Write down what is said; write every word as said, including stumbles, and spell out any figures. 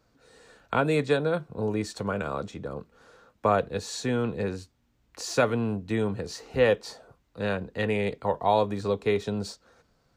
On the agenda, at least to my knowledge, you don't. But as soon as Seven Doom has hit, and any or all of these locations,